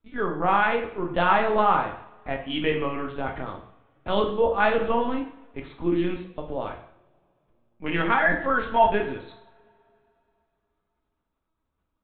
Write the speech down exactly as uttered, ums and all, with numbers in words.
Your ride or die alive at ebay motors dot com. Eligible items only. Exclusions apply. When you're hiring for a small business,